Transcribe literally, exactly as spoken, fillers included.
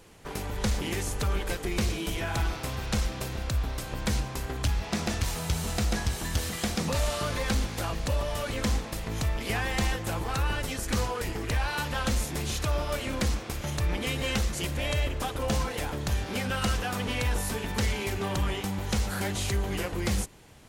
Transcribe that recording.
Есть только ты и я. Болен тобою, я этого не скрою. Рядом с мечтою мне нет теперь покоя. Не надо мне судьбы иной, хочу я быть